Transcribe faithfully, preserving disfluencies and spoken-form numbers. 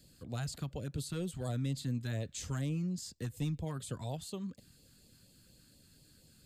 last couple episodes where I mentioned that trains at theme parks are awesome.